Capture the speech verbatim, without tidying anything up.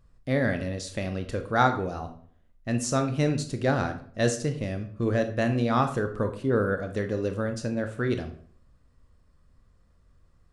Aaron and his family took Raguel, and sung hymns to God, as to him who had been the author procurer of their deliverance and their freedom.